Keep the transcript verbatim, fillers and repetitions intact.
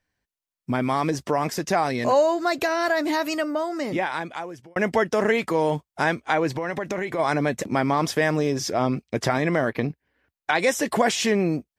My mom is Bronx Italian. Oh my God, I'm having a moment. Yeah, I'm. I was born in Puerto Rico. I'm. I was born in Puerto Rico, and I'm. A, my mom's family is um, Italian American. I guess the question